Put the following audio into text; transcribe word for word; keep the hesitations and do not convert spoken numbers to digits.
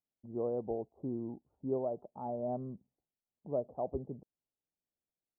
enjoyable to feel like I am like helping to